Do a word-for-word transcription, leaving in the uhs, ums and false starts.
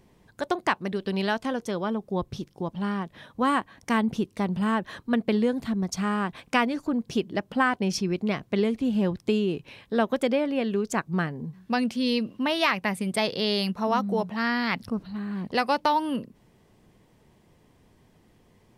ก็ต้องกลับมาดูตัวนี้แล้วถ้าเราเจอว่าเรากลัวผิดกลัวพลาดว่าการผิดการพลาดมันเป็นเรื่องธรรมชาติการที่คุณผิดและพลาดในชีวิตเนี่ยเป็นเรื่องที่เฮลตี้เราก็จะได้เรียนรู้จากมันบางทีไม่อยากตัดสินใจเองเพราะว่ากลัวพลาดกลัวพลาดแล้วก็ต้อง